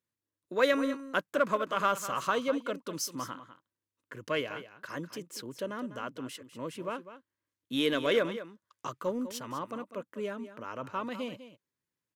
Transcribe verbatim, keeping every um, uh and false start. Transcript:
वयम् अत्र भवतः साहाय्यं कर्तुं स्मः। कृपया काञ्चित् सूचनां दातुं शक्नोषि वा, येन वयम् अकौण्ट् समापनप्रक्रियां प्रारभामहे?